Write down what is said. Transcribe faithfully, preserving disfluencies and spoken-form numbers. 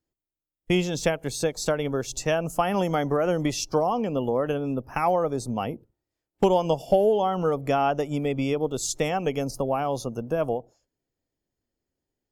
Ephesians chapter six, starting in verse ten, "Finally, my brethren, be strong in the Lord and in the power of His might. Put on the whole armor of God, that ye may be able to stand against the wiles of the devil.